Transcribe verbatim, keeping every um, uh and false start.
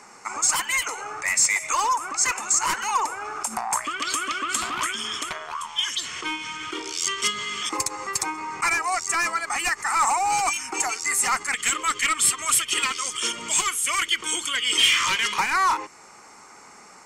Busan ले लो, पैसे दो से भूसा लो। अरे वो चाय वाले भैया कहाँ हो? जल्दी से आकर गर्मा गर्म समोसे खिला दो, बहुत जोर की भूख लगी है। अरे भैया